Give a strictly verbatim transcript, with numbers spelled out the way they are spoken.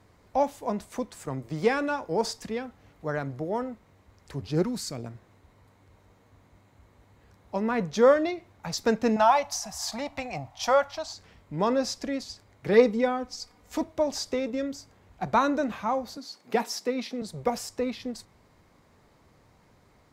Off on foot from Vienna, Austria, where I'm born, to Jerusalem. On my journey, I spent the nights sleeping in churches, monasteries, graveyards, football stadiums, abandoned houses, gas stations, bus stations,